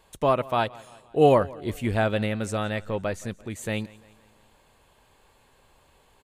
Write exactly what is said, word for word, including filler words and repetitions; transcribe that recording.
Spotify, or if you have an Amazon Echo, by simply saying